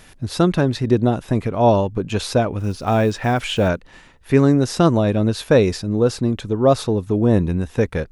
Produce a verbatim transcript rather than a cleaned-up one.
And sometimes he did not think at all, but just sat with his eyes half shut, feeling the sunlight on his face and listening to the rustle of the wind in the thicket.